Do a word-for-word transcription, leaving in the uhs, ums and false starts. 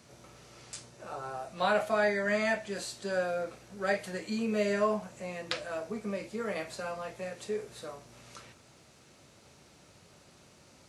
Uh, modify your amp, just uh, write to the email, and uh, we can make your amp sound like that too. So.